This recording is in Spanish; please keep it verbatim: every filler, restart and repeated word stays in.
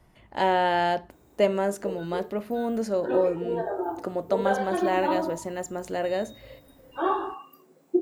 a temas como más profundos o, o como tomas más largas o escenas más largas,